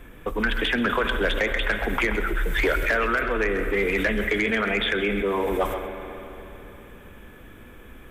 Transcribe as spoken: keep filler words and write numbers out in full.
Vacunas que sean mejores que las que hay, que están cumpliendo su función. A lo largo del de, de año que viene van a ir saliendo vacunas